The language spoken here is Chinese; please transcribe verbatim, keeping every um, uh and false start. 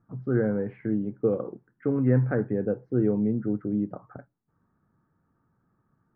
自认为是一个中间派别的自由民主主义党派。